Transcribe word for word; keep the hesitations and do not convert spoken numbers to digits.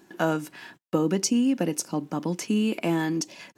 of boba tea, but it's called bubble tea, and